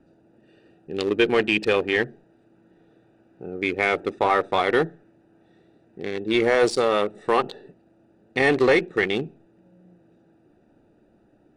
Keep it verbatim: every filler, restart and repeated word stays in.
In a little bit more detail here, uh, we have the Firefighter, and he has uh, front and leg printing.